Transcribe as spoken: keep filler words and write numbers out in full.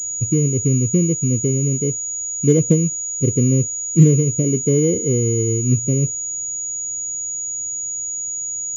defiende, defiende, defiende, sino que hay momentos de bajón, porque no, no nos sale todo, eh, necesitamos